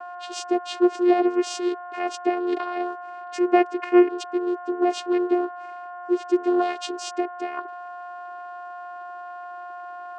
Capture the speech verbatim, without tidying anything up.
She steps with the out of her seat, passed down the aisle, drew back the curtains beneath the west window, lifted the latch and stepped out.